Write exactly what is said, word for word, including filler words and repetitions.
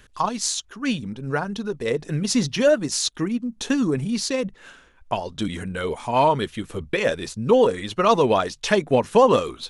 I screamed and ran to the bed, and Missus Jervis screamed too, and he said, "I'll do you no harm if you forbear this noise, but otherwise take what follows."